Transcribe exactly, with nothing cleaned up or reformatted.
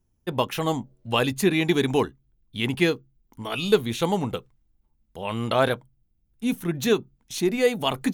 ഭക്ഷണം വലിച്ചെറിയേണ്ടി വരുമ്പോൾ എനിക്ക് നല്ല വിഷമമുണ്ട്. പണ്ടാരം! ഈ ഫ്രിഡ്ജ് ശരിയായി വർക്ക്